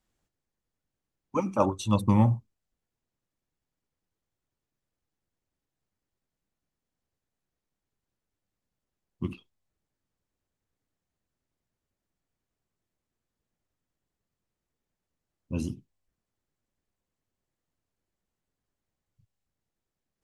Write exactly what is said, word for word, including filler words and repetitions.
Ouais, ta routine en ce moment? Ok. Vas-y.